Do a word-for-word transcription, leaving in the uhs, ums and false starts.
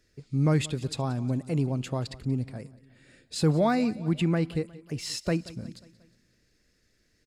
most of the time when anyone tries to communicate. So why would you make it a statement?